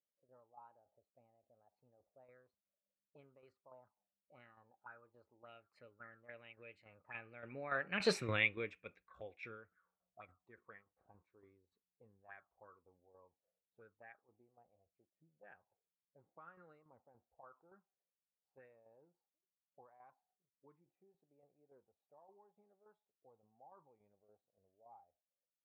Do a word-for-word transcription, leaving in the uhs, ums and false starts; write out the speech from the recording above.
there are a lot of Hispanic and Latino players in baseball, and I would just love to learn their language and kind of learn more, not just the language, but the culture of different countries in that part of the world. So that would be my answer to that. And finally, my friend Parker says, or asks, would you choose to be in either the Star Wars universe or the Marvel universe, and why?